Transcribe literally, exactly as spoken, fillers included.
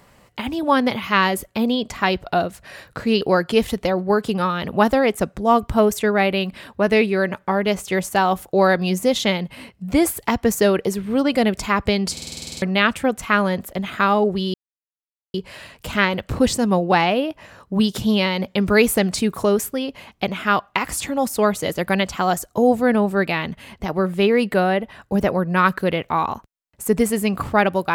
anyone that has any type of create or gift that they're working on, whether it's a blog post you're writing, whether you're an artist yourself or a musician, this episode is really going to tap into our natural talents and how we can push them away, we can embrace them too closely, and how external sources are going to tell us over and over again that we're very good or that we're not good at all. So this is incredible, guys.